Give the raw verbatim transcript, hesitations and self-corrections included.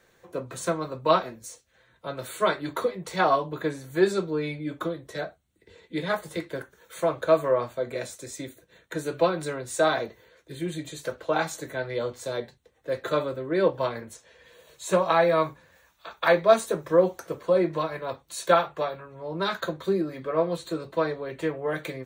the some of the buttons on the front. You couldn't tell because visibly you couldn't tell. You'd have to take the front cover off, I guess, to see if, because the buttons are inside. There's usually just a plastic on the outside that cover the real buttons. So I um I must have broke the play button up, stop button. Well, not completely, but almost to the point where it didn't work anymore.